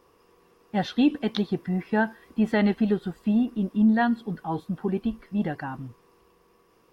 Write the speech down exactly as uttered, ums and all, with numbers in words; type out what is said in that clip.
Er schrieb etliche Bücher, die seine Philosophie in Inlands- und Außenpolitik wiedergaben.